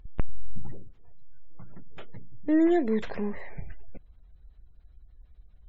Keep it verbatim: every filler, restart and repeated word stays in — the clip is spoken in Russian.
У меня будет кровь.